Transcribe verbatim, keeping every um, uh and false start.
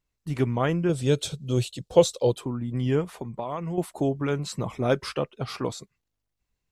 Die Gemeinde wird durch die Postautolinie vom Bahnhof Koblenz nach Leibstadt erschlossen.